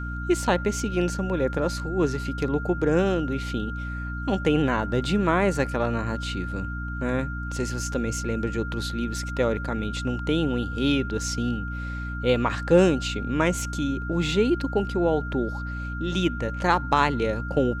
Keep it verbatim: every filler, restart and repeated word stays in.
e sai perseguindo essa mulher pelas ruas e fica elucubrando, enfim. Não tem nada demais aquela narrativa, né? Não sei se você também se lembra de outros livros que teoricamente não tem um enredo assim é, marcante, mas que o jeito com que o autor lida, trabalha com o